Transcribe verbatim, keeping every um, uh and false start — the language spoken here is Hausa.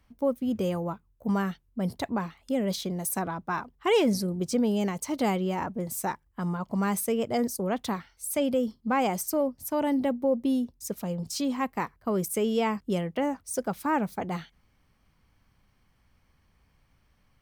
ƙofofi da yawa kuma ban taɓa yin rashin nasara ba. Har yanzu bijimin yana ta dariya abinsa, amma kuma sai ya ɗan tsorata, sai dai baya so sauran dabbobi su fahimci haka, kawai sai ya yarda suka fara faɗa.